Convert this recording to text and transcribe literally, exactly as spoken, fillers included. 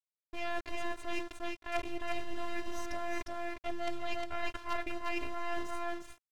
Yeah, it's like, it's like, I, I, I, I, and then like, I, I, I, I,